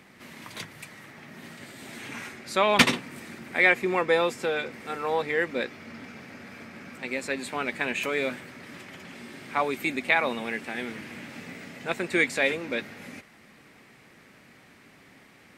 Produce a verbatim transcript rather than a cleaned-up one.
So I got a few more bales to unroll here, but I guess I just wanted to kind of show you how we feed the cattle in the wintertime. Nothing too exciting, but